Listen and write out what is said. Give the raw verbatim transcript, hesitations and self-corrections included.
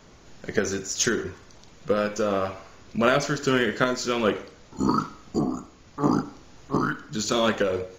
because it's true. But uh, when I was first doing it, it kind of sounded like, just sounded like a